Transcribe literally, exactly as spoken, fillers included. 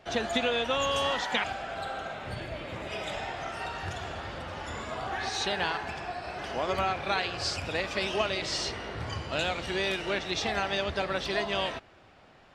El tiro de dos. Sena. Jugando para Rice. trece iguales. Van a recibir Wesley Sena, media vuelta al brasileño.